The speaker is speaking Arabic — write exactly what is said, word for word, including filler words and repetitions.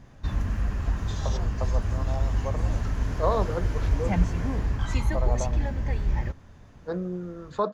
اه بحب برشلونة. من فترة